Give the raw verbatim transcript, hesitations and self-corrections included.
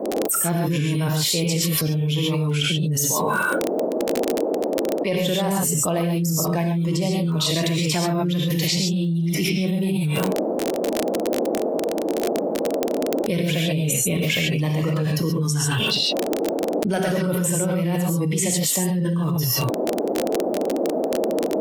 Skawy nie ma w świecie, w którym żyją już inne słowa. Pierwszy raz z kolejnym spotkaniem wydzieleń, choć raczej chciałabym, żeby wcześniej nikt ich nie wymienił. Pierwsze nie jest pierwsze i dlatego tak trudno zaznaczyć. Dlatego profesorowie radzą wypisać wstęp na końcu.